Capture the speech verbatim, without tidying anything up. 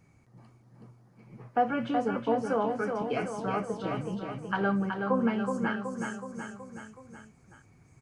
Beverages are also offered to guests throughout the journey, along with gourmet snacks.